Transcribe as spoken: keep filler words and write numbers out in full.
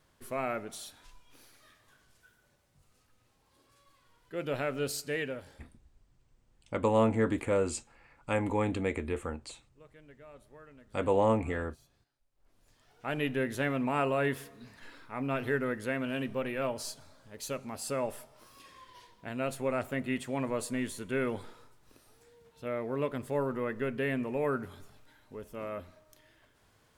five, it's good to have this data. I belong here because I am going to make a difference. Look into God's word and I belong here. I need to examine my life. I'm not here to examine anybody else except myself. And that's what I think each one of us needs to do. So we're looking forward to a good day in the Lord with uh,